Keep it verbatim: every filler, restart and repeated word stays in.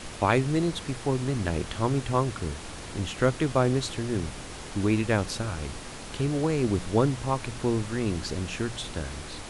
Five minutes before midnight, Tommy Tonker, instructed by Mister New, who waited outside, came away with one pocketful of rings and shirt studs.